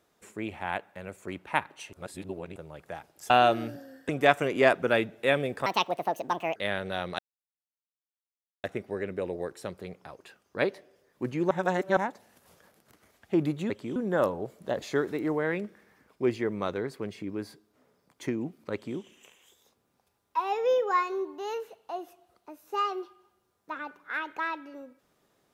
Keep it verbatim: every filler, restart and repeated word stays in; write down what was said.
free hat and a free patch. Let's do anything like that. Um, nothing definite yet, but I am in contact with the folks at Bunker, and um, I think we're going to be able to work something out, right? Would you have a hat? Hey, did you, like you know that shirt that you're wearing was your mother's when she was two, like you? Everyone, this is a scent that I got in